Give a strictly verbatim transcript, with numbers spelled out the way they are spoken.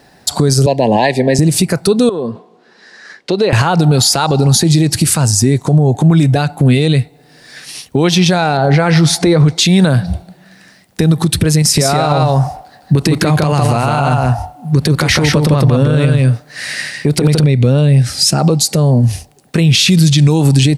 as coisas lá da live, mas ele fica todo, todo errado meu sábado, não sei direito o que fazer, como, como lidar com ele. Hoje já, já ajustei a rotina, tendo culto presencial, botei, botei o carro, carro para lavar, lavar, botei o cachorro, cachorro para tomar banho. banho. Eu também eu tomei banho. Sábados estão preenchidos de novo, do jeito